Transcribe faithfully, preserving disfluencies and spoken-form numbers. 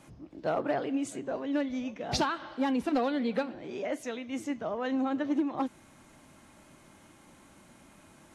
Dobro, ali nisi dovoljno ljigav. Šta? Ja nisam dovoljno ljigav? Jesi li nisi dovoljno, onda vidimo...